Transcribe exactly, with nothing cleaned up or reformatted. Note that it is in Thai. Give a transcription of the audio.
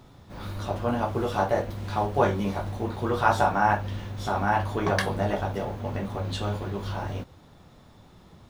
ขอโทษนะครับคุณลูกค้าแต่เขาป่วยจริงครับคุณคุณลูกค้าสามารถสามารถคุยกับผมได้เลยครับเดี๋ยวผมเป็นคนช่วยคุณลูกค้า